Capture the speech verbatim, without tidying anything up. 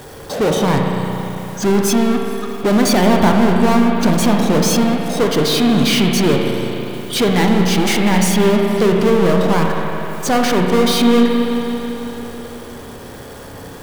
祸患。如今我们想要把目光转向火星或者虚拟世界，却难以直视那些被边缘化、遭受剥削、